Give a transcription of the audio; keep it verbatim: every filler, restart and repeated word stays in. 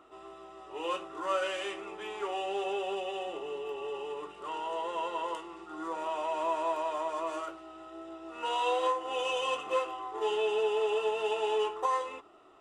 would drain the ocean dry, nor would the flow